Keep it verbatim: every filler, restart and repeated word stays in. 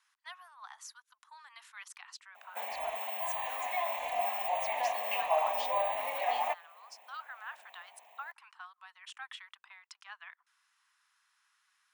Nevertheless, with the pulmoniferous gastropods, or whale snails, it's preceded by caution. These animals, though hermaphrodites, are compelled by their structure to pair together.